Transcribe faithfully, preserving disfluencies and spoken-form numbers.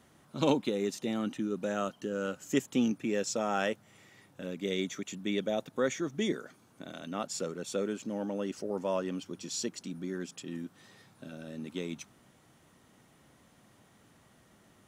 Okay, it's down to about uh, fifteen P S I uh, gauge, which would be about the pressure of beer, uh, not soda. Soda's normally four volumes, which is sixty beers to uh, in the gauge.